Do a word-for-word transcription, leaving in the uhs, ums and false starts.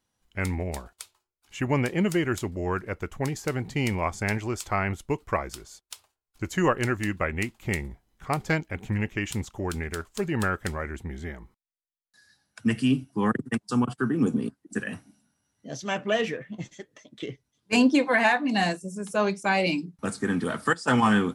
and more. She won the Innovators Award at the twenty seventeen Los Angeles Times Book Prizes. The two are interviewed by Nate King, Content and Communications Coordinator for the American Writers Museum. Nikki, Glory, thanks so much for being with me today. That's my pleasure. Thank you. Thank you for having us. This is so exciting. Let's get into it. First, I want to